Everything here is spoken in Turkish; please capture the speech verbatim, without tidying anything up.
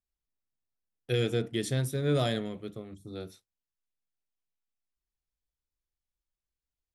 Evet, evet, geçen sene de aynı muhabbet olmuştu zaten.